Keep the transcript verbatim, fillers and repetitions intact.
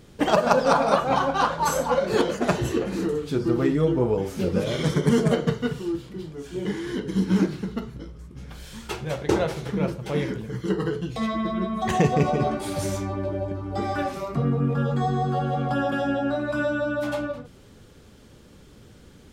Что-то выебывался, да? Да, прекрасно, прекрасно, поехали.